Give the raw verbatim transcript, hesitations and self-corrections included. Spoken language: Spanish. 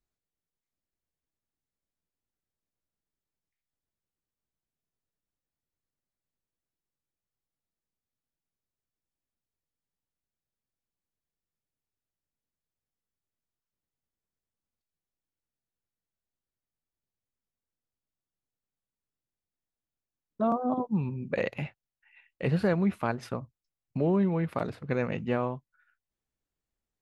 No, hombre, eso se ve muy falso, muy, muy falso, créeme, yo,